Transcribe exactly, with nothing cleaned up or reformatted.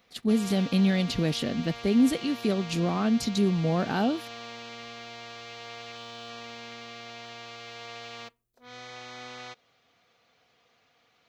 wisdom in your intuition, the things that you feel drawn to do more of.